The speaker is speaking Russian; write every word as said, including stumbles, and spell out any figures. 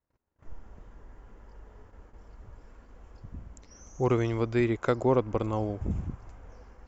уровень воды река город барнаул